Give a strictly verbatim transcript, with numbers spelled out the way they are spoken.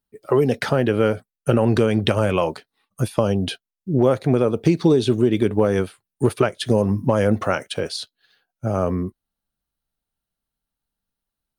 are in a kind of a an ongoing dialogue. I find working with other people is a really good way of reflecting on my own practice. Um,